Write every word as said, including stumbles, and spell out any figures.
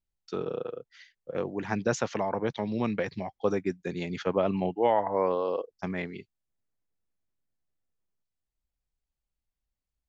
آآ والهندسة في العربيات عمومًا بقت معقّدة جدًا يعني، فبقى الموضوع تمام يعني.